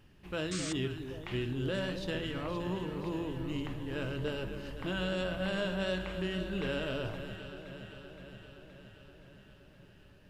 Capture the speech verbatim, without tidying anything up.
فانذر بالله سيعوني يا لا بالله